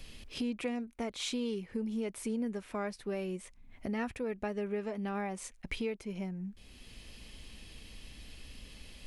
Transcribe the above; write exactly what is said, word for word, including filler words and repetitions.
He dreamt that she, whom he had seen in the forest ways, and afterward by the river Anaris, appeared to him.